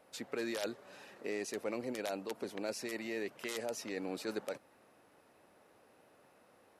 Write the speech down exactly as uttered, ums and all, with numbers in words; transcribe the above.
y predial, eh, se fueron generando pues una serie de quejas y denuncias de